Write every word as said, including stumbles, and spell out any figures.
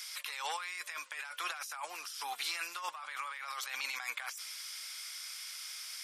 Que hoy temperaturas aún subiendo, va a haber nueve grados de mínima en Castilla.